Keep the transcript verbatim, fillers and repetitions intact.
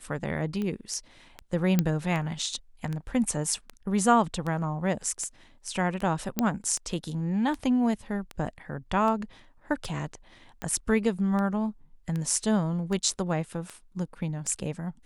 for their adieus. The rainbow vanished, and the princess, resolved to run all risks, started off at once, taking nothing with her but her dog, her cat, a sprig of myrtle, and the stone which the wife of Locrinos gave her.